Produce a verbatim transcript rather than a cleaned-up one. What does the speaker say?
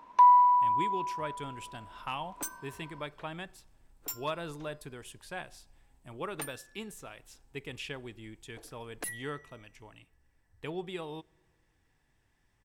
And we will try to understand how they think about climate, what has led to their success, and what are the best insights they can share with you to accelerate your climate journey. There will be a